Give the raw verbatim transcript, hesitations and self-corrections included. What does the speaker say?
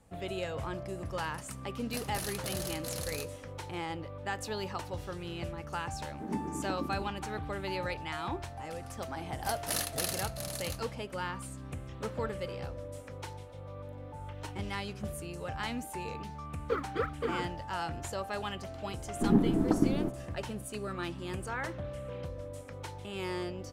video on Google Glass. I can do everything hands-free, and that's really helpful for me in my classroom. So if I wanted to record a video right now, I would tilt my head up, wake it up, say, okay Glass, record a video. And now you can see what I'm seeing. And um, so if I wanted to point to something for students, I can see where my hands are. And